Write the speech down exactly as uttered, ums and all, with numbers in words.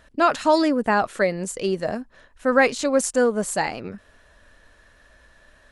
Not wholly without friends either, for Rachel was still the same.